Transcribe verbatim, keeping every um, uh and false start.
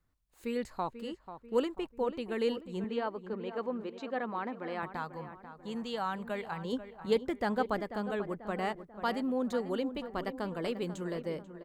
Field hockey Olympic போட்டிகளில் இந்தியாவுக்கு மிகவும் வெற்றிகரமான விளையாட்டாகும். இந்திய ஆண்கள் அணி எட்டு தங்கப் பதக்கங்கள் உட்பட பதிமூன்று ஒலிம்பிக் பதக்கங்களை வென்றுள்ளது.